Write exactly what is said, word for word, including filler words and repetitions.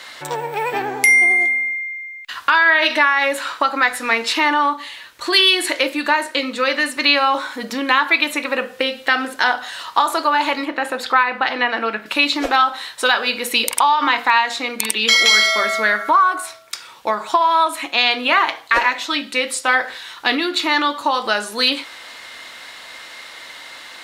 Alright guys, welcome back to my channel. Please, if you guys enjoyed this video, do not forget to give it a big thumbs up. Also, go ahead and hit that subscribe button and the notification bell so that way you can see all my fashion, beauty, or sportswear vlogs or hauls. And yeah, I actually did start a new channel called Leslie.